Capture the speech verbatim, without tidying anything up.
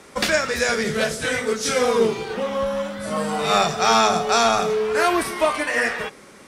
Family that we resting with you. Ah, ah, ah. That was fucking anthem.